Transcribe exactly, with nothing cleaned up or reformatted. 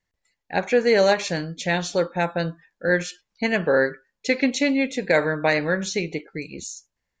After the election, Chancellor Papen urged Hindenburg to continue to govern by emergency decrees.